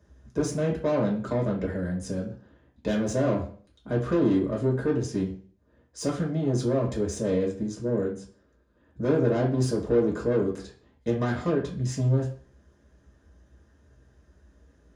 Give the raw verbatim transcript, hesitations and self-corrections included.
This night Balin called unto her and said, Damosel, I pray you of your courtesy, suffer me as well to assay as these lords. Though that I be so poorly clothed, in my heart meseemeth